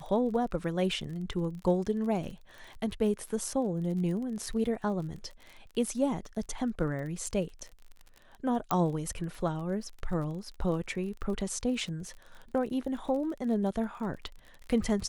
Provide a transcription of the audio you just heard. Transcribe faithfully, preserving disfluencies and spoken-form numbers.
whole web of relation into a golden ray, and bathes the soul in a new and sweeter element, is yet a temporary state. Not always can flowers, pearls, poetry, protestations, nor even home in another heart, content